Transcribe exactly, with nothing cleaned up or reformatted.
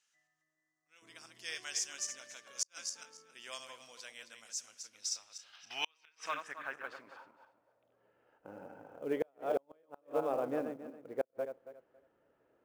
오늘 우리가 함께 말씀을 생각할 것은 우리 요한복음 오 장에 있는 말씀을 통해서 무엇을 선택할 것인가. 아, 우리가 영어로 말하면 우리가